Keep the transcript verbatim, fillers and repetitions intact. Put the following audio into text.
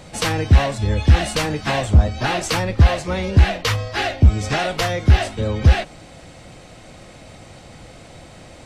Santa Claus, here comes Santa Claus, right down Santa Claus Lane. He's got a bag that's filled with